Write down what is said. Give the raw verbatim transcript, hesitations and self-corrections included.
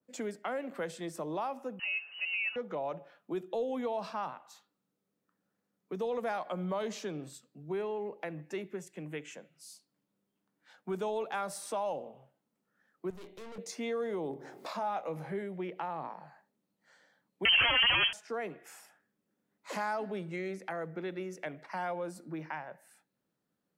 to his own question is to love the your God with all your heart, with all of our emotions, will, and deepest convictions, with all our soul, with the immaterial part of who we are, with our strength, how we use our abilities and powers we have,